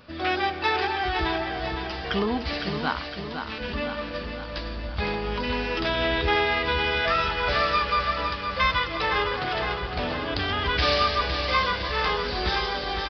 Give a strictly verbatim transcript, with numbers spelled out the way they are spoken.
Klub dva.